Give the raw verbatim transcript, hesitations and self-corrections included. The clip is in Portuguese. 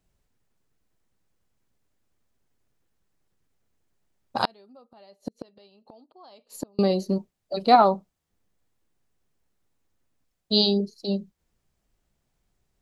Caramba, parece ser bem complexo mesmo. Legal. Sim, sim.